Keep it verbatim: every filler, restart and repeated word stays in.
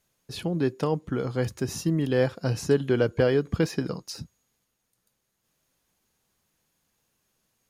L'organisation des temples reste similaire à celle de la période précédente.